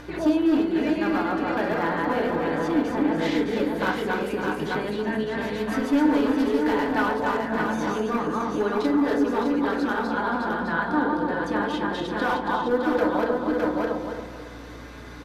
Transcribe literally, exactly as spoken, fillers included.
今日那么可然为我们现实的世界发出自己的声音。此前我一直感到充满希望，我真的希望回到长沙拿到我的驾驶执照。我不懂，我懂，我懂，我懂。